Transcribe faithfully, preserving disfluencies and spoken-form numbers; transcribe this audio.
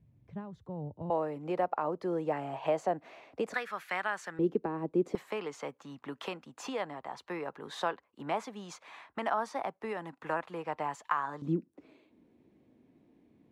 Knausgård og netop afdøde Yahya Hassan. Det er tre forfattere, som ikke bare har det til fælles, at de blev kendt i tierne, og deres bøger blev solgt i massevis, men også at bøgerne blotlægger deres eget liv.